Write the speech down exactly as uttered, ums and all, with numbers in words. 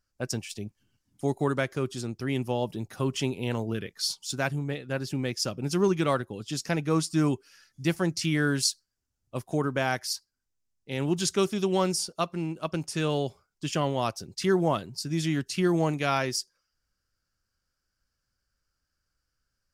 That's interesting. Four quarterback coaches and three involved in coaching analytics. So that who ma- that is who makes up. And it's a really good article. It just kind of goes through different tiers of quarterbacks. And we'll just go through the ones up and up until Deshaun Watson. Tier one. So these are your tier one guys.